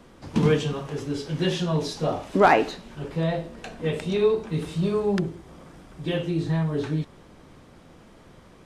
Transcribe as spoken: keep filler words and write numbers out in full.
original is this additional stuff. Right. Okay? If you if you get these hammers